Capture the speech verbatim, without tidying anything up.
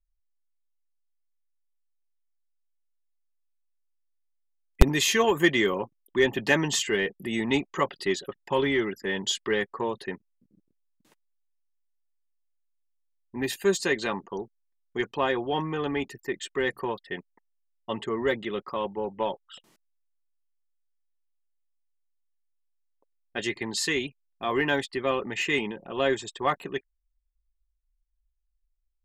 In this short video, we aim to demonstrate the unique properties of polyurethane spray coating. In this first example, we apply a one millimeter thick spray coating onto a regular cardboard box. As you can see, our in-house developed machine allows us to accurately